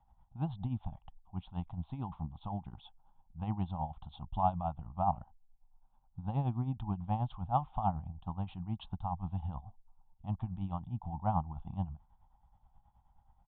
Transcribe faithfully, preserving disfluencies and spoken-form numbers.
This defect, which they concealed from the soldiers, they resolved to supply by their valor. They agreed to advance without firing till they should reach the top of the hill, and could be on equal ground with the enemy.